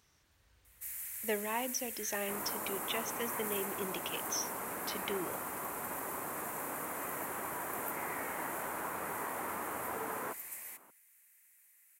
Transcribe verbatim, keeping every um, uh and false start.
The rides are designed to do just as the name indicates, to duel.